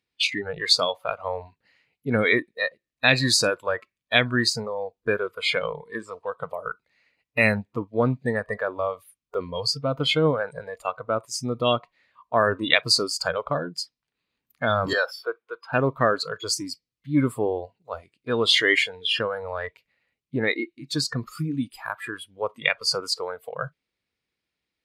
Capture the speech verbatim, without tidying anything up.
stream it yourself at home. You know, it, as you said, like every single bit of the show is a work of art. And the one thing I think I love the most about the show, and, and they talk about this in the doc, are the episode's title cards. Um, yes. The, the title cards are just these beautiful, like, illustrations showing, like, you know, it, it just completely captures what the episode is going for.